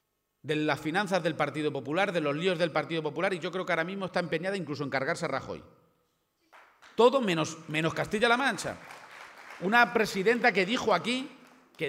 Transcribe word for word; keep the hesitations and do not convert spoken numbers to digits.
de las finanzas del Partido Popular, de los líos del Partido Popular, y yo creo que ahora mismo está empeñada incluso en cargarse a Rajoy. Todo menos, menos Castilla-La Mancha. Una presidenta que dijo aquí